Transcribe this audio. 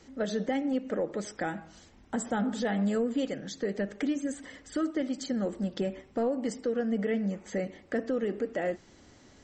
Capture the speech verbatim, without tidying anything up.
в ожидании пропуска. Ассанжа не уверен, что этот кризис создали чиновники по обе стороны границы, которые пытаются